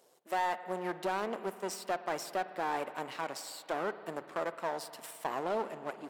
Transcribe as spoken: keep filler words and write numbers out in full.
that when you're done with this step-by-step guide on how to start and the protocols to follow and what you